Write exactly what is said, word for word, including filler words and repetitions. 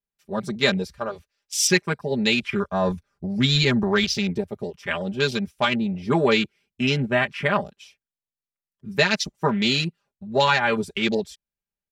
Once again, this kind of cyclical nature of re-embracing difficult challenges and finding joy in that challenge. That's, for me, why I was able to